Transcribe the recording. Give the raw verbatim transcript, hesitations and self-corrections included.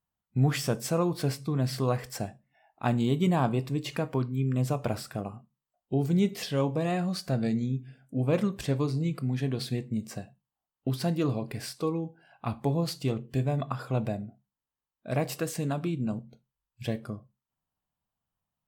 Muž se celou cestu nesl lehce, ani jediná větvička pod ním nezapraskala. Uvnitř roubeného stavení uvedl převozník muže do světnice. Usadil ho ke stolu a pohostil pivem a chlebem. Račte si nabídnout, řekl.